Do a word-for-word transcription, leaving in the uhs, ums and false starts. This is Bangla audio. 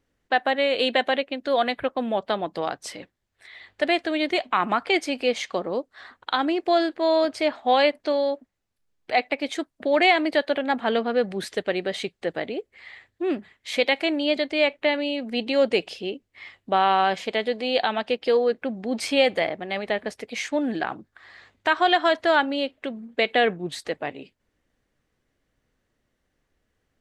ব্যাপারে এই ব্যাপারে কিন্তু অনেক রকম মতামতও আছে। তবে তুমি যদি আমাকে জিজ্ঞেস করো, আমি বলবো যে হয়তো একটা কিছু পড়ে আমি যতটা না ভালোভাবে বুঝতে পারি বা শিখতে পারি, হুম, সেটাকে নিয়ে যদি একটা আমি ভিডিও দেখি, বা সেটা যদি আমাকে কেউ একটু বুঝিয়ে দেয়, মানে আমি তার কাছ থেকে শুনলাম, তাহলে হয়তো আমি একটু বেটার বুঝতে পারি।